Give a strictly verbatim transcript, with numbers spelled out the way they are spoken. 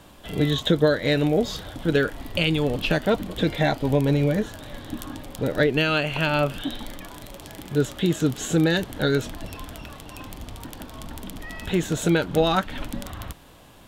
We just took our animals for their annual checkup. Took half of them anyways. But right now I have this piece of cement, or this piece of cement block.